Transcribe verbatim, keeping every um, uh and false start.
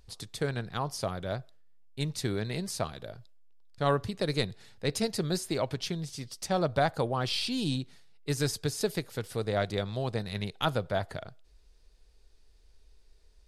to turn an outsider into an insider. So I'll repeat that again. They tend to miss the opportunity to tell a backer why she is a specific fit for the idea more than any other backer.